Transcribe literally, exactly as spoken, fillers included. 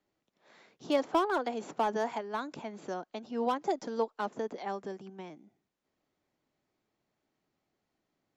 he had found out that his father had lung cancer and he wanted to look after the elderly man